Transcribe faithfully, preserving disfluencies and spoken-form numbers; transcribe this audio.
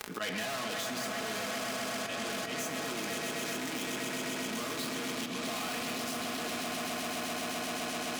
Right now, exclusively, and basically most deep dives